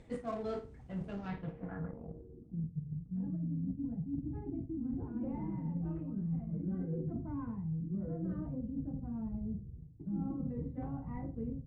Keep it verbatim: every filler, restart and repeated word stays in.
Just don't look and feel like a celebrity. Mm-hmm. I don't want to get too much. You gotta get too much out of it. Yeah, you're not be surprised. Come out and be surprised. So the show actually